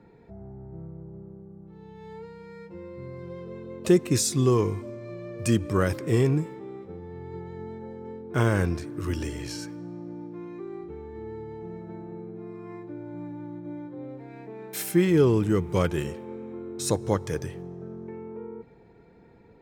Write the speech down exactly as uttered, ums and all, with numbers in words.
Take a slow, deep breath in and release. Feel your body supported